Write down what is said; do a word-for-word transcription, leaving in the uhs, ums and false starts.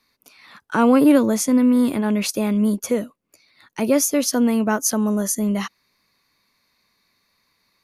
I want you to listen to me and understand me too. I guess there's something about someone listening to